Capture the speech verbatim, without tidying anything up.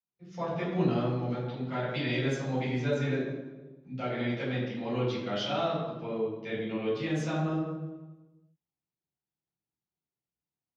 E foarte bună în momentul în care bine, ele se mobilizează, ele dacă ne uităm etimologic așa, după terminologie, înseamnă